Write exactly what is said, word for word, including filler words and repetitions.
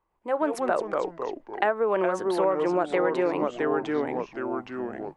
No one's no bobo. Bobo. Everyone was Everyone absorbed was in what they were doing. What they were doing. What they were doing.